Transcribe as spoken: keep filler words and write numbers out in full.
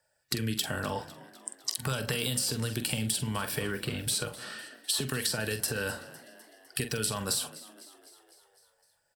Doom Eternal, but they instantly became some of my favorite games. So super excited to get those on the Switch.